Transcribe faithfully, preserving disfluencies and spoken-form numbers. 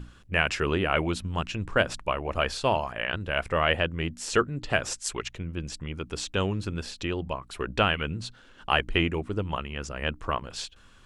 Naturally, I was much impressed by what I saw, and after I had made certain tests which convinced me that the stones in the steel box were diamonds, I paid over the money as I had promised.